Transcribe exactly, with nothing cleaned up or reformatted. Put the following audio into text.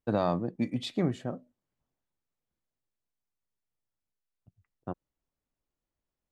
Evet abi. üç iki mi şu an? Tamam.